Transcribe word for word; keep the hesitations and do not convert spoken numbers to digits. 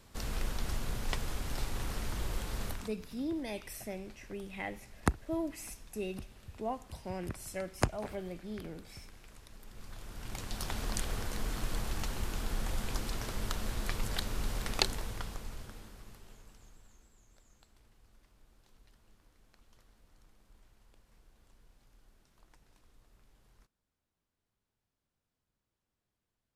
The G-Mex Century has hosted rock concerts over the years.